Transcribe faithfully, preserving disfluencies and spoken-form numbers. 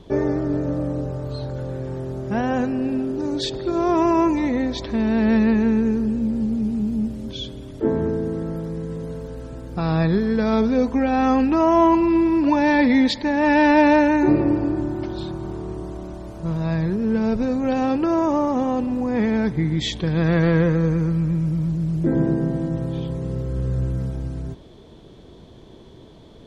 And the strongest hands. I love the ground on where he stands. I love the ground on where he stands.